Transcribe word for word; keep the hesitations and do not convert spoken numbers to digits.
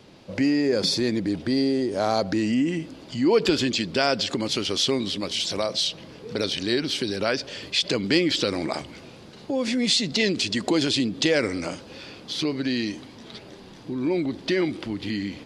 B, a C N B B, a A B I e outras entidades como a Associação dos Magistrados Brasileiros Federais também estarão lá. Houve um incidente de coisas internas sobre o longo tempo de